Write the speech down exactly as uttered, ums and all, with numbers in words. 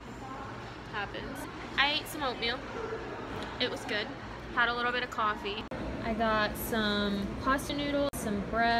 happens. I ate some oatmeal. It was good. Had a little bit of coffee. I got some pasta noodles, some bread,